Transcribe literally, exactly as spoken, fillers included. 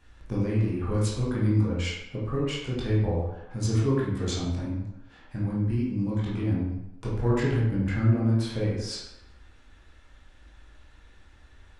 The lady, who had spoken English, approached the table as if looking for something, and when Beaton looked again, the portrait had been turned on its face.